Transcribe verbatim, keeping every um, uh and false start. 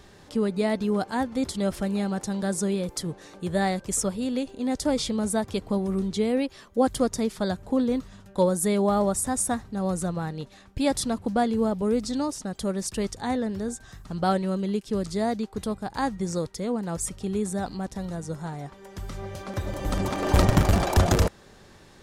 Kiwajadi wa ardhi tunayofanyia matangazo yetu. Idhaa ya Kiswahili inatoa heshima zake kwa Wurundjeri, watu wa taifa la Kulin, kwa wazee wao wa sasa na wa zamani. Pia tunakubali wa Aboriginals na Torres Strait Islanders ambao ni wamiliki wa jadi kutoka ardhi zote wanaosikiliza matangazo haya.